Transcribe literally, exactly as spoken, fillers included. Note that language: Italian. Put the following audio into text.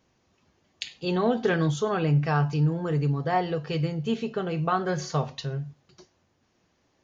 Inoltre non sono elencati i numeri di modello che identificano i bundle software.